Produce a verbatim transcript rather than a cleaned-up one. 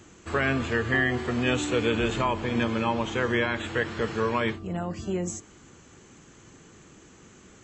Friends are hearing from this that it is helping them in almost every aspect of their life. You know, he is